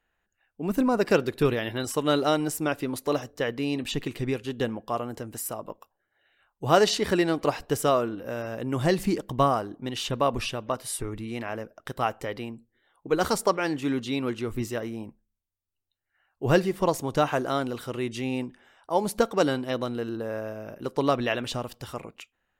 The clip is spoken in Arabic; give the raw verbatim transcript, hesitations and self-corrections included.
ومثل ما ذكر الدكتور يعني احنا صرنا الآن نسمع في مصطلح التعدين بشكل كبير جدا مقارنة في السابق، وهذا الشيء خلينا نطرح التساؤل آه انه هل في اقبال من الشباب والشابات السعوديين على قطاع التعدين، وبالاخص طبعا الجيولوجيين والجيوفيزيائيين؟ وهل في فرص متاحة الآن للخريجين او مستقبلا ايضا للطلاب اللي على مشارف التخرج؟